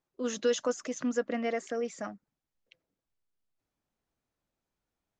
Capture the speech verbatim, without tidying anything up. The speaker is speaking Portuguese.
os dois conseguíssemos aprender essa lição.